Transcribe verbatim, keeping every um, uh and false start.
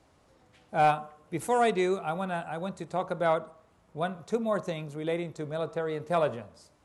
Uh, before I do, I, wanna, I want to talk about one, two more things relating to military intelligence.